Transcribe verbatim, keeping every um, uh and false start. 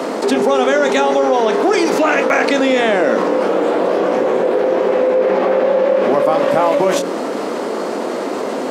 In front of Aric Almirola, green flag back in the air. Fourth on Kyle Busch.